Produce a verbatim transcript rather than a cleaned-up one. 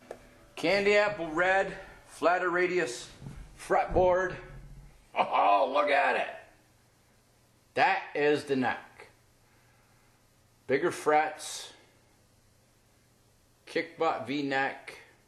Candy apple red, flatter radius fretboard. Oh, look at it. That is the neck. Bigger frets, kick butt V-neck,